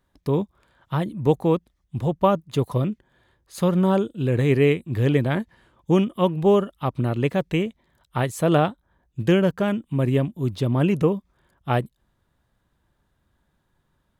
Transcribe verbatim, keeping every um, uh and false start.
ᱛᱚ ᱟᱡ ᱵᱚᱠᱚᱛ ᱵᱷᱳᱯᱟᱛ ᱡᱚᱠᱷᱚᱱ ᱥᱚᱨᱱᱟᱞ ᱞᱟᱹᱲᱦᱟᱹᱭ ᱨᱮᱭ ᱜᱷᱟᱹᱞ ᱮᱱᱟ, ᱩᱱ ᱟᱠᱵᱚᱨ ᱟᱯᱱᱟᱨ ᱞᱮᱠᱟᱛᱮ ᱟᱡ ᱥᱟᱞᱟᱜ ᱫᱟᱹᱲ ᱟᱠᱟᱱ ᱢᱚᱨᱤᱭᱚᱢᱼᱩᱡᱼᱡᱟᱢᱟᱱᱤ ᱫᱚ ᱟᱡ